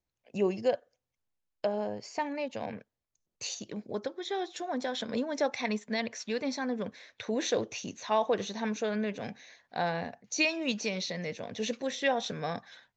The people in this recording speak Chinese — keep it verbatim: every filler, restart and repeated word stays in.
有一个，呃，像那种体我都不知道中文叫什么，英文叫 calisthenics，有点像那种徒手体操，或者是他们说的那种，呃，监狱健身那种，就是不需要什么